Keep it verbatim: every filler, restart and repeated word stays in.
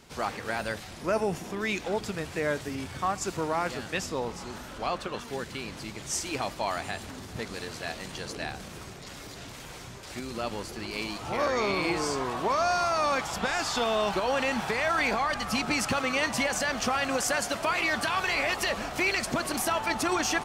rocket rather. Level three ultimate there, the constant barrage yeah. of missiles. Wild Turtle's fourteen, so you can see how far ahead Piglet is that in just that. Two levels to the eighty carries. Whoa, whoa, special. Going in very hard. The T P's coming in. T S M trying to assess the fight here. Dominate hits it. Phoenix puts himself into a ship.